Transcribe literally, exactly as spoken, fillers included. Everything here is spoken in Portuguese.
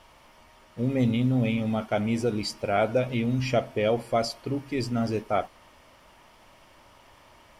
Um menino em uma camisa listrada e um chapéu faz truques nas etapas.